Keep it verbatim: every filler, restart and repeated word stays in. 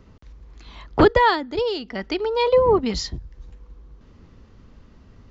куда дрейка ты меня любишь